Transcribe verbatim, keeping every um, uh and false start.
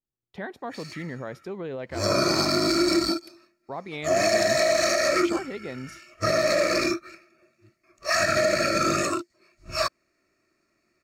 Terrence Marshall Junior, who I still really like. Robbie Anderson. Shard Higgins.